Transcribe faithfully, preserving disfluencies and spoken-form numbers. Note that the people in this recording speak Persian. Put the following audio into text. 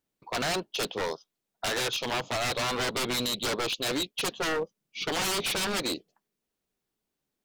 کنند چطور؟ اگر شما فقط آن را ببینید یا بشنوید چطور؟ شما یک شاهدید.